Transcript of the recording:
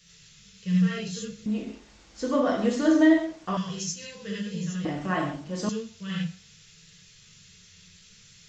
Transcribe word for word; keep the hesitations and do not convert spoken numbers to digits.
Can fly soup. Super useless man? Oh, it's still better than some. Can fly. Can so fly.